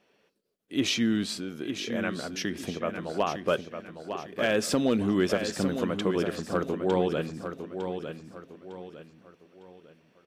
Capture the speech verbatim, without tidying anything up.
issues, issues, and I'm, I'm sure you think about them a lot, but as someone who is obviously coming from a totally different part of the world and part of the world and part of the world and